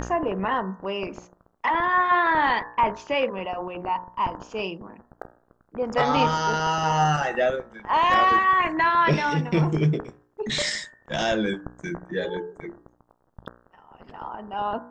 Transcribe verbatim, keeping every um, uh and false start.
Es alemán, pues. Ah, Alzheimer, abuela, Alzheimer. ¿Ya entendiste? Ah, ya lo entendí. Ah, no, no, no. Ya lo entendí, ya lo entendí. No, no, no.